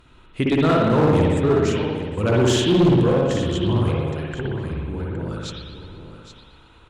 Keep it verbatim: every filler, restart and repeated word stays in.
He did not know me at first, but I was soon brought to his mind when I told him who I was.